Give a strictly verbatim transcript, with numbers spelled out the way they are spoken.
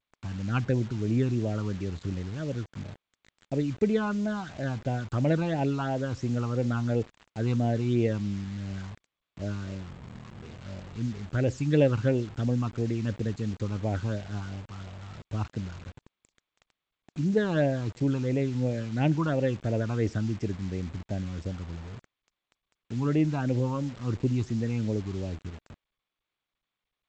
அந்த நாட்டை விட்டு வெளியேறி வாழ வேண்டிய ஒரு சூழ்நிலையில் அவர் இருக்கின்றார். அப்போ இப்படியான த தமிழரை அல்லாத சிங்களவரை நாங்கள் அதே மாதிரி பல சிங்களவர்கள் தமிழ் மக்களுடைய இனப்பிரச்சனை தொடர்பாக பார்க்கின்றார்கள். இந்த சூழ்நிலையில் இவங்க நான் கூட அவரை பல தடவை சந்திச்சிருக்கின்றேன் பிரித்தானியாவில் சென்ற பொழுது. உங்களுடைய இந்த அனுபவம் ஒரு புதிய சிந்தனை உங்களுக்கு உருவாக்கியிருக்கும்.